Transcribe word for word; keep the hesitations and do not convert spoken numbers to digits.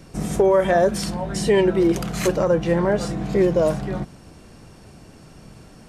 Four heads, soon to be with other jammers. Here are the